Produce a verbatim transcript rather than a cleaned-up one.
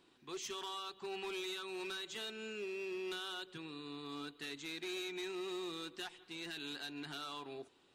بشراكم اليوم جنات تجري من تحتها الأنهار